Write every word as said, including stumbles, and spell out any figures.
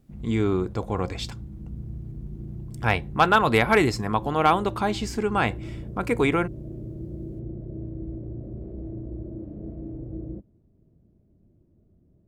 いうところでした。はい。まあ、なのでやはりですね、まあ、このラウンド開始する前、まあ、結構いろいろ